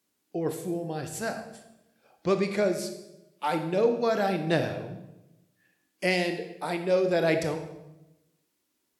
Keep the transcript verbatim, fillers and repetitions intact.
or fool myself, but because I know what I know, and I know that I don't